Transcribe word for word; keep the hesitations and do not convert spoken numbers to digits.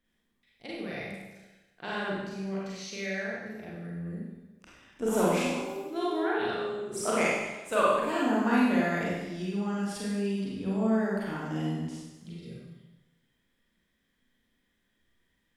Anyway, um, do you want to share with everyone the social? The gross. Okay, so again, a reminder, if you want us to read your comment, you do.